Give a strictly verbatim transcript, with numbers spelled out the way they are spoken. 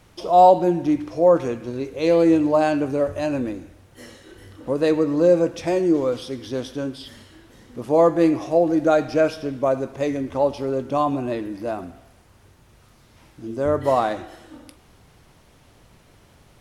all been deported to the alien land of their enemy, where they would live a tenuous existence before being wholly digested by the pagan culture that dominated them, and thereby